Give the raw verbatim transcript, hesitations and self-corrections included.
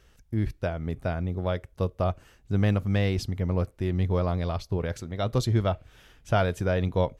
yhtään mitään, niin kuin vaikka tota, The Man of Maze, mikä me luettiin Miguel Angel Asturiakselle, mikä on tosi hyvä sääli, että sitä ei niin kuin